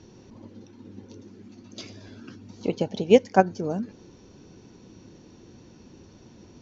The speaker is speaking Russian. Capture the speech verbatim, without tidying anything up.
Тетя, привет, как дела?